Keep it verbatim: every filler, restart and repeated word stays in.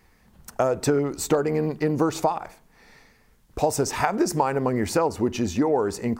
uh, to starting in, in verse five. Paul says, have this mind among yourselves, which is yours in